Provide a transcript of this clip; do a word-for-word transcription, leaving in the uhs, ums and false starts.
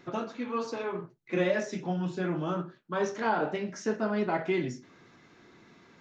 Tanto que você cresce como ser humano, mas, cara, tem que ser também daqueles